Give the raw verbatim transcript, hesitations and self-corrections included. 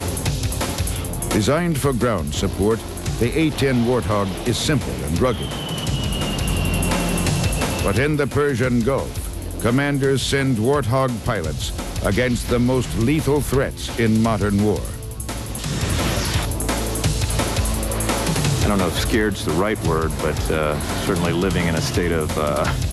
Designed for ground support, the A ten Warthog is simple and rugged. But in the Persian Gulf, commanders send Warthog pilots against the most lethal threats in modern war. I don't know if scared's the right word, but uh, certainly living in a state of uh